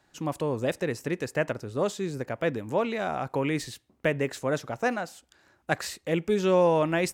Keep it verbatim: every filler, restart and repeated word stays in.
αυτό δεύτερες, τρίτες, τέταρτες δόσεις, δεκαπέντε εμβόλια, ακολύσεις πέντε έξι φορές ο καθένας. Εντάξει, ελπίζω να είστε